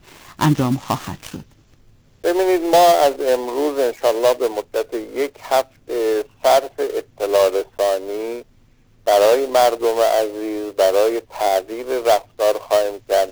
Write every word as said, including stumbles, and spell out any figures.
انجام خواهد شد؟ ببینید، ما از امروز انشالله به مدت یک هفته صرف اطلاع رسانی برای مردم عزیز، برای تغییر رفتار خواهیم کرد